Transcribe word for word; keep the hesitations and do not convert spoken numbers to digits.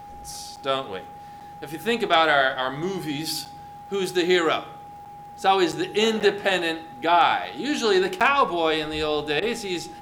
don't we? If you think about our, our movies, who's the hero? It's always the independent guy. Usually the cowboy in the old days, he's